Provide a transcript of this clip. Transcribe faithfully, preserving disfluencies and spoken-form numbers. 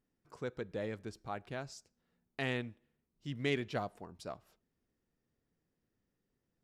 clip a day of this podcast, and he made a job for himself.